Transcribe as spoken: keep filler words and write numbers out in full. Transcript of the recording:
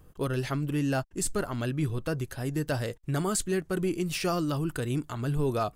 और अल्हम्दुलिल्लाह इस पर अमल भी होता दिखाई देता है। नमाज प्लेट पर भी इंशाअल्लाहुल करीम अमल होगा।